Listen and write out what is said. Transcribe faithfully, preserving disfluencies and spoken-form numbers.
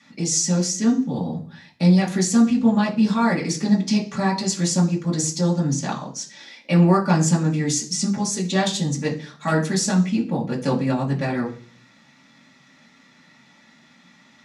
Is so simple, and yet for some people might be hard. It's going to take practice for some people to still themselves and work on some of your s- simple suggestions, but hard for some people, but they'll be all the better